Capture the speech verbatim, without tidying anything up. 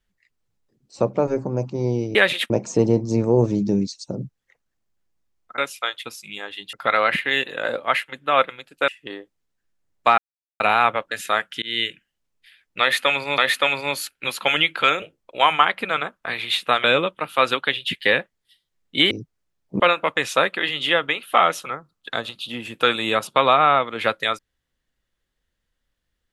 Só pra ver como é que, E a gente, como é que seria desenvolvido isso, sabe? interessante, assim, a gente, cara, eu acho, eu acho muito da hora, muito interessante parar pra pensar que nós estamos, nós estamos nos, nos comunicando, uma máquina, né? A gente tá nela pra fazer o que a gente quer. E E, parando pra pensar que hoje em dia é bem fácil, né? A gente digita ali as palavras, já tem as